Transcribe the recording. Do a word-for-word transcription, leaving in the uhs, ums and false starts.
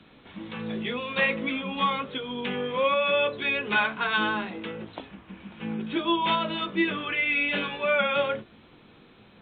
You make me want to open my eyes to all the beauty